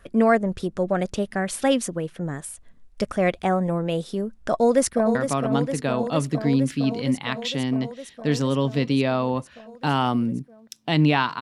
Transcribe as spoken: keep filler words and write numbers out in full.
Northern people want to take our slaves away from us, declared Eleanor Mayhew, the oldest girl. About girl, a month ago girl, of the Green Feed in action. There's a little video. Um, and yeah,